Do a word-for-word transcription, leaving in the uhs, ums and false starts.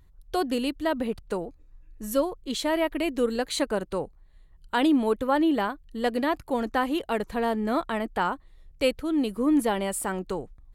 तो दिलीपला भेटतो, जो इशाऱ्याकडे दुर्लक्ष करतो आणि मोटवानीला लग्नात कोणताही अडथळा न आणता तेथून निघून जाण्यास सांगतो.